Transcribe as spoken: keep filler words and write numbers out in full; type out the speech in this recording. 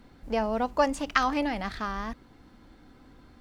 เดี๋ยวรบกวนเช็คเอาท์ให้หน่อยนะคะ